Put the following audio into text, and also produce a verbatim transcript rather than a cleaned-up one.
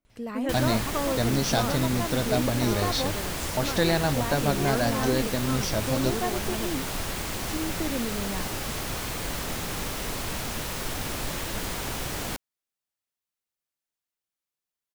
અને તેમની સાથેની મિત્રતા બની રહેશે. ઓસ્ટ્રેલિયાના મોટાભાગના રાજ્યોએ તેમની સરહદો